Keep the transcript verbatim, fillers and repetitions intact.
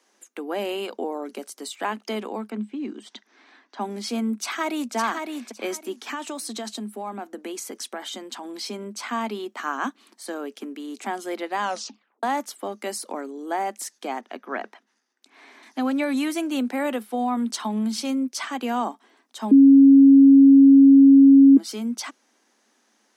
away or gets distracted or confused. 정신 차리자, 차리자 is the casual suggestion form of the base expression 정신 차리다. So it can be translated as let's focus or let's get a grip. Now when you're using the imperative form 정신 차려, 정... 정신 차...